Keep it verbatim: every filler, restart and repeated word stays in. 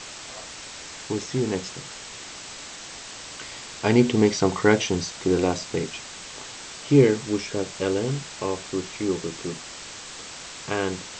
We'll see you next time. I need to make some corrections to the last page. Here we should have ln of root three over two, and